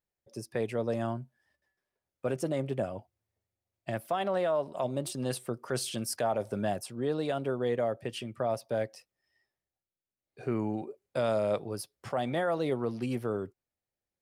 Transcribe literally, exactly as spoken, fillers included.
is Pedro Leon, but it's a name to know. And finally, I'll I'll mention this for Christian Scott of the Mets, really under radar pitching prospect, who uh, was primarily a reliever